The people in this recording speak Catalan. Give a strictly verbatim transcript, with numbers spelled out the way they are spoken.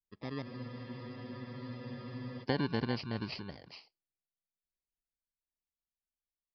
Tardaderes medicinals.